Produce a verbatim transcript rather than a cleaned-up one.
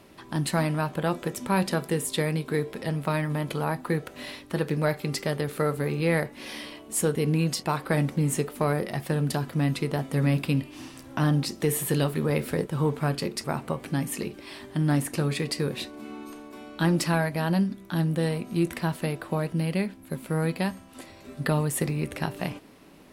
and try and wrap it up. It's part of this Journey Group, environmental art group, that have been working together for over a year. So they need background music for a film documentary that they're making. And this is a lovely way for the whole project to wrap up nicely and nice closure to it. I'm Tara Gannon. I'm the Youth Cafe Coordinator for Foróige, Galway City Youth Cafe.